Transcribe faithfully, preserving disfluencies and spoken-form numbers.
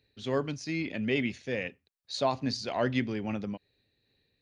Absorbency and maybe fit, softness is arguably one of the most